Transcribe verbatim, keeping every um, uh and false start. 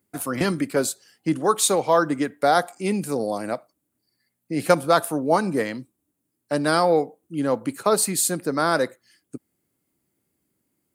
for him because he'd worked so hard to get back into the lineup. He comes back for one game, and now, you know, because he's symptomatic,